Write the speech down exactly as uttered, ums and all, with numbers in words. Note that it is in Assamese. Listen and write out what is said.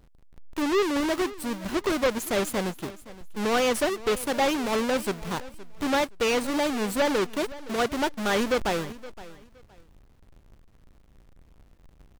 তুমি মোৰ লগত যুদ্ধ কৰিব বিচাৰিছা নেকি? মই এজন পেছাদাৰী মল্লযোদ্ধা। তোমাৰ তেজ ওলাই নোযোৱালৈকে মই তোমাক মাৰিব পাৰিম।